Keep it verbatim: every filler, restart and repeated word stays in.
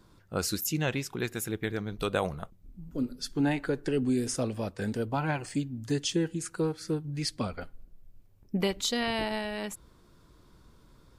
susțină, riscul este să le pierdem întotdeauna. Bun, spuneai că trebuie salvate. Întrebarea ar fi de ce riscă să dispară? De ce